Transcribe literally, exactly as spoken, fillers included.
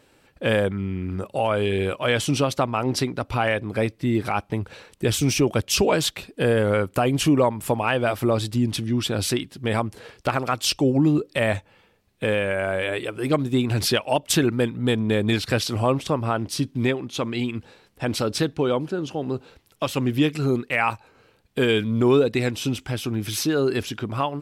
Øhm, og, øh, og jeg synes også, der er mange ting, der peger i den rigtige retning. Jeg synes jo retorisk, øh, der er ingen tvivl om, for mig i hvert fald også i de interviews, jeg har set med ham, der er han ret skolet af, øh, jeg ved ikke, om det er en, han ser op til, men, men uh, Niels Christian Holmstrøm har han tit nævnt som en, han sad tæt på i omklædningsrummet, og som i virkeligheden er øh, noget af det, han synes personificerede F C København,